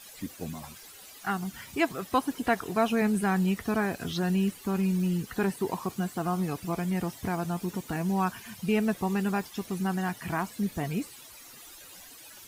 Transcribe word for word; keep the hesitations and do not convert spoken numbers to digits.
si pomáhať. Áno. Ja v podstate tak uvažujem za niektoré ženy, s ktorými, ktoré sú ochotné sa veľmi otvorene rozprávať na túto tému a vieme pomenovať, čo to znamená krásny penis.